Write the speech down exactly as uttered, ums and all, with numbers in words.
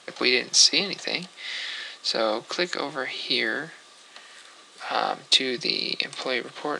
if we didn't see anything. So click over here um, to the employee report.